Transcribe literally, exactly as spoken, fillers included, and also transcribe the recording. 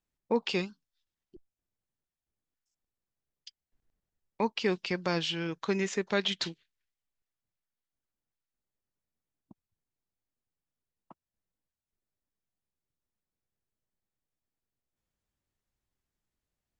Ok, ok, ok, bah je connaissais pas du tout.